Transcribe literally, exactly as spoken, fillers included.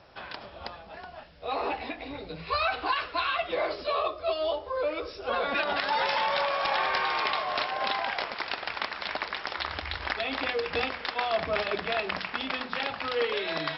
You're so cool, Bruce! Thank you, thank you all for, again, Stephen Jeffries.